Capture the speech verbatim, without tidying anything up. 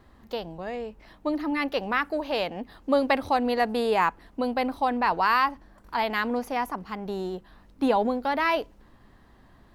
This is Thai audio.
เก่งเว้ยมึงทำงานเก่งมากกูเห็นมึงเป็นคนมีระเบียบมึงเป็นคนแบบว่าอะไรนะมนุษยสัมพันธ์ดีเดี๋ยวมึงก็ได้